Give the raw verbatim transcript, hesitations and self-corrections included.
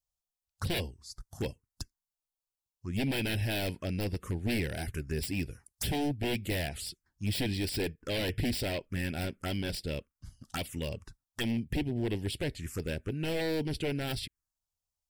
Closed quote. Well, you may not have another career after this either. Two big gaffes. You should have just said, all right, peace out, man. I, I messed up. I flubbed. And people would have respected you for that. But no, Mister Anas,